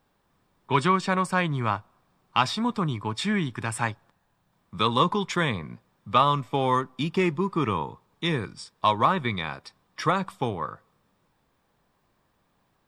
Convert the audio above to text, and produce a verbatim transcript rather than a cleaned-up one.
ご乗車の際には足元にご注意ください。The local train bound for Ikebukuro is arriving at track four.